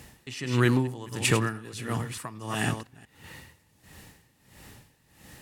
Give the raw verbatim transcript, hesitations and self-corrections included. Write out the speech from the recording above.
removal of the children of Israel from the land.